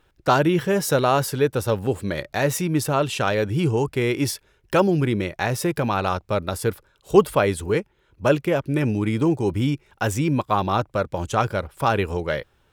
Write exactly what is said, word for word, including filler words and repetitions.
تاریخِ سلاسلِ تصوف میں ایسی مثال شاید ہی ہو کہ اس کم عمری میں ایسے کمالات پر نہ صرف خود فائز ہوئے بلکہ اپنے مریدوں کو بھی عظیم مقامات پر پہنچا کر فارغ ہو گئے۔